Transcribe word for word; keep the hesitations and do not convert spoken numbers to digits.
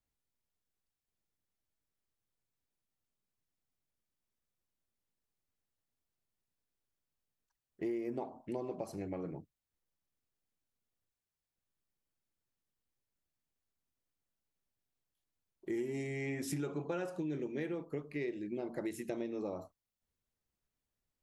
Eh, no, no, no pasa en el Mar de Muerto. Eh, si lo comparas con el Homero, creo que una cabecita menos abajo.